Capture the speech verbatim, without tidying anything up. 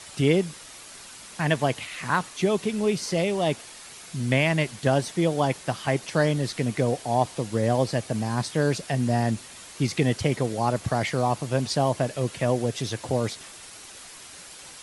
did kind of like half jokingly say like, man, it does feel like the hype train is going to go off the rails at the Masters, and then he's going to take a lot of pressure off of himself at Oak Hill, which is, of course,